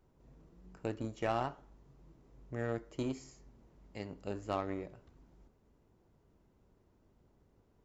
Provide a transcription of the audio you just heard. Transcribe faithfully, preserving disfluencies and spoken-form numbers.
Khadijah, Myrtis and Azaria.